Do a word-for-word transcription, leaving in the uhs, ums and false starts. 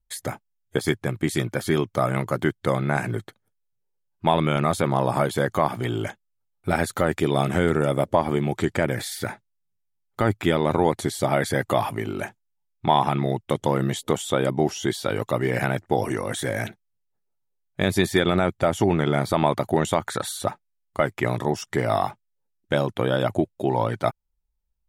ja sitten pisintä siltaa, jonka tyttö on nähnyt. Malmöön asemalla haisee kahville. Lähes kaikilla on höyryävä pahvimuki kädessä. Kaikkialla Ruotsissa haisee kahville. Maahanmuuttotoimistossa ja bussissa, joka vie hänet pohjoiseen. Ensin siellä näyttää suunnilleen samalta kuin Saksassa. Kaikki on ruskeaa, peltoja ja kukkuloita.